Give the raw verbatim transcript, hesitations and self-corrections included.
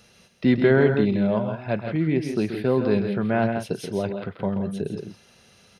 DiBerardino had previously filled in for Mathis at select performances.